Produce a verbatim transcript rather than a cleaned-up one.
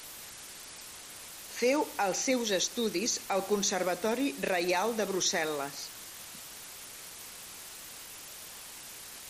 Féu els seus estudis al Conservatori Reial de Brussel·les.